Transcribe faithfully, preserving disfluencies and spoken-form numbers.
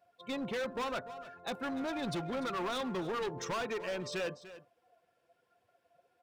skincare product. After millions of women around the world tried it and said,